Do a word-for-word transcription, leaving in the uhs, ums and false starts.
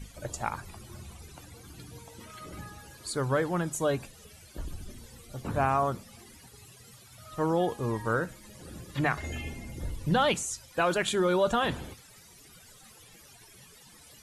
attack. So right when it's like about to roll over. Now. Nice! That was actually really well timed.